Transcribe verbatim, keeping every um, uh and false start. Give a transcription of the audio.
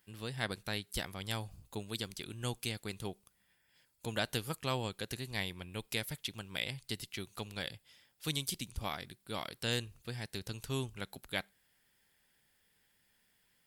với hai bàn tay chạm vào nhau cùng với dòng chữ Nokia quen thuộc. Cũng đã từ rất lâu rồi, kể từ cái ngày mà Nokia phát triển mạnh mẽ trên thị trường công nghệ với những chiếc điện thoại được gọi tên với hai từ thân thương là cục gạch.